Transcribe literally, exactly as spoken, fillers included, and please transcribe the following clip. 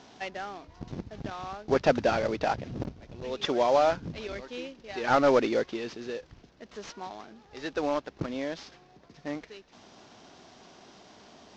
I don't. A dog. What type of dog are we talking? Like a little a Chihuahua? A Yorkie? Yeah. Dude, I don't know what a Yorkie is, is it? It's a small one. Is it the one with the pointy ears, I think?